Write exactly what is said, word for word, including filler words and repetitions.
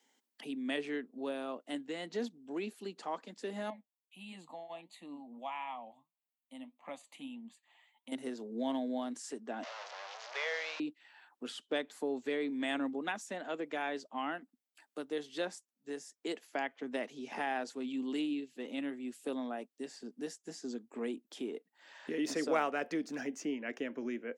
He measured well. And then just briefly talking to him, he is going to wow and impress teams in his one-on-one sit-down. Very respectful, very mannerable. Not saying other guys aren't, but there's just this it factor that he has where you leave the interview feeling like this is this this is a great kid. Yeah, you and say, so, wow, that dude's nineteen. I can't believe it.